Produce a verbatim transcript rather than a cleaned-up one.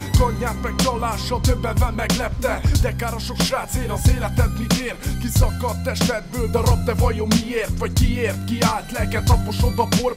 Konyát meg csalással többen meglepte, de kár a sok srácért az életed mit ér? Kiszakadt testedből darab, de vajon miért? Vagy kiért? Kiállt lelket taposod a por